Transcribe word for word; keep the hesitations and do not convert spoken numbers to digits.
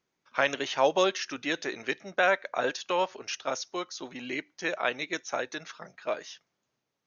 Heinrich Haubold studierte in Wittenberg, Altdorf und Straßburg sowie lebte einige Zeit in Frankreich.